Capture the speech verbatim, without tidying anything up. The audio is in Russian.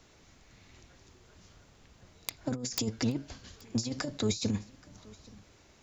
русский клип дико тусим